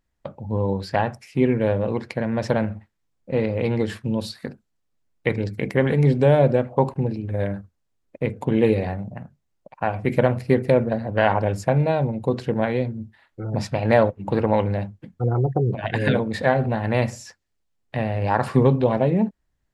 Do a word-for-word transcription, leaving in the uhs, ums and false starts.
وساعات كتير بقول كلام مثلا انجلش في النص كده. الكلام الانجليش ده ده بحكم ال- الكلية يعني. في كلام كتير كده بقى بقى على لساننا من كتر ما ايه، ما أنا سمعناه ومن كتر ما قلناه. أنا عامة. أنا لو مش قاعد مع ناس آه، يعرفوا يردوا عليا،